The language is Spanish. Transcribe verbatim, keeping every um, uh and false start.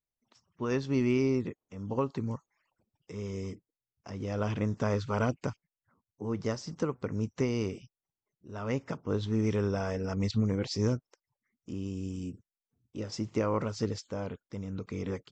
Puedes vivir en Baltimore, eh, allá la renta es barata, o ya si te lo permite la beca, puedes vivir en la, en la misma universidad y, y así te ahorras el estar teniendo que ir de aquí